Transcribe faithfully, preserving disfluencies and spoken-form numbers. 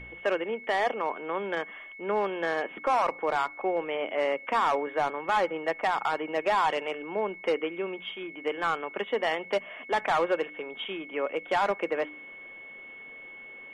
Il Ministero dell'Interno non, non scorpora come eh, causa, non va ad, indaga- ad indagare nel monte degli omicidi dell'anno precedente la causa del femminicidio. È chiaro che deve essere